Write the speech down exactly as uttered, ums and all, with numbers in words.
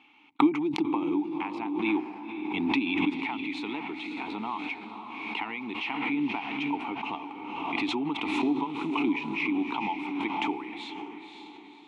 Good with the bow, as at Lyon. Indeed, with county celebrity as an archer, carrying the champion badge of her club. It is almost a foregone conclusion she will come off victorious.